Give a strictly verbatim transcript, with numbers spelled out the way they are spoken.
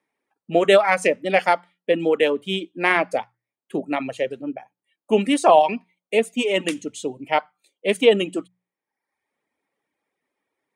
โมเดล อาร์ ซี อี พี นี่แหละครับเป็นโมเดลที่น่าจะถูกนำมาใช้เป็นต้นแบบกลุ่มที่สอง เอฟ ที เอ หนึ่งจุดศูนย์ ครับ เอฟ ที เอ หนึ่งจุด